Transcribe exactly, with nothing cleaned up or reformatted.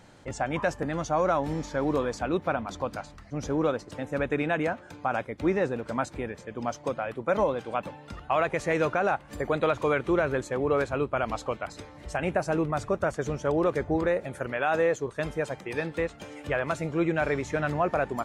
En Sanitas tenemos ahora un seguro de salud para mascotas, un seguro de asistencia veterinaria para que cuides de lo que más quieres, de tu mascota, de tu perro o de tu gato. Ahora que se ha ido Cala, te cuento las coberturas del seguro de salud para mascotas. Sanitas Salud Mascotas es un seguro que cubre enfermedades, urgencias, accidentes y además incluye una revisión anual para tu mascota.